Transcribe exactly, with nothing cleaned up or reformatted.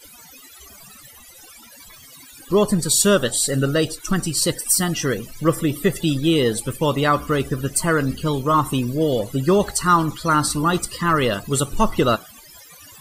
Brought into service in the late twenty-sixth century, roughly fifty years before the outbreak of the Terran-Kilrathi War, the Yorktown-class light carrier was a popular